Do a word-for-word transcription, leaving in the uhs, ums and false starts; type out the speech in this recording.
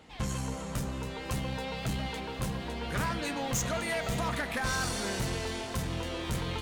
Grandi muscoli e poca carne,